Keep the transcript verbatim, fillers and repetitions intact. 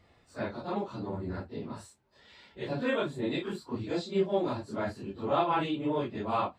使い方も可能になっています。え例えばですね、ネクスコ東日本が発売するドラ割においては、